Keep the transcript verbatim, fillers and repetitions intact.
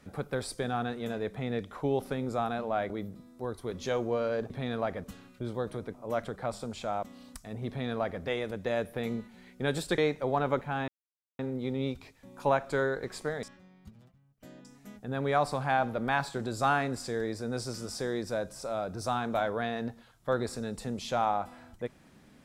put their spin on it. You know, they painted cool things on it, like we worked with Joe Wood, painted like a, who's worked with the Electric Custom Shop, and he painted like a Day of the Dead thing, you know, just to create a one-of-a-kind, unique collector experience. And then we also have the Master Design series, and this is the series that's uh, designed by Ren Ferguson and Tim Shaw.